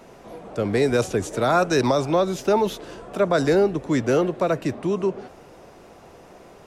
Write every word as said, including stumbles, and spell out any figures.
Também desta estrada, mas nós estamos trabalhando, cuidando para que tudo